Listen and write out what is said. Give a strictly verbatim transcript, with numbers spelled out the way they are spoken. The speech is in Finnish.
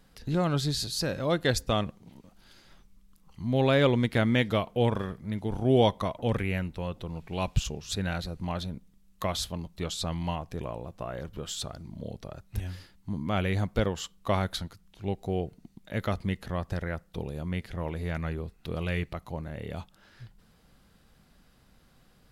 Joo, no siis se oikeastaan, mulla ei ollut mikään mega or, niinku ruoka-orientoitunut lapsuus sinänsä, että mä olisin kasvanut jossain maatilalla tai jossain muuta. Että mä olin ihan perus kahdeksankymmentälukua, ekat mikroateriat tuli ja mikro oli hieno juttu ja leipäkone ja